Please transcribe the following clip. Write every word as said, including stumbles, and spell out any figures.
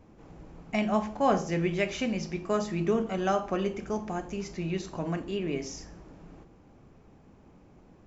and of course the rejection is because we don't allow political parties to use common areas